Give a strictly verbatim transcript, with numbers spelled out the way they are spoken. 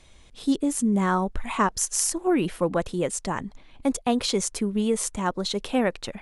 He is now perhaps sorry for what he has done and anxious to re-establish a character.